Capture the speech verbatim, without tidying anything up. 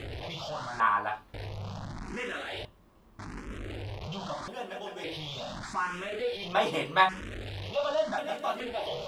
มีคนมานานละเล่นอะไรอยู่กับเพื่อนไหมบนเวทีฟังไม่ได้ยินไม่เห็นไหมแล้วมาเล่นแบบนี้ตอนที่มึงประสบ